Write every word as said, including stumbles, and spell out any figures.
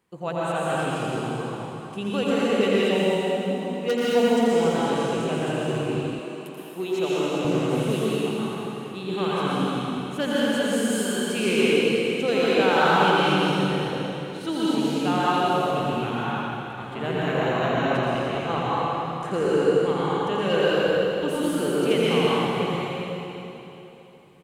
花三的气息，经过这个冤风，冤风这么呢，就像这个非常贵嘛，一哈甚至是世界最大面积的树形高地嘛，就咱台湾来讲哈，可哈这个不是可见哈。